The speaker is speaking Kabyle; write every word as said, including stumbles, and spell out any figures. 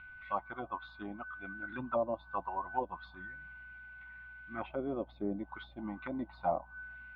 Sakri ḍebsiyen iqedmen l'Indulance tadɣuṛ bu uḍebsiyen, maca d iḍebsiyen ikussimen kan i yesɛa.